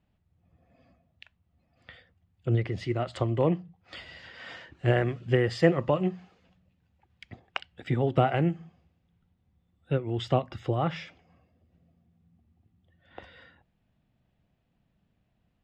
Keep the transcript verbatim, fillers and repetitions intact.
And you can see that's turned on. Um, the centre button, if you hold that in, it will start to flash.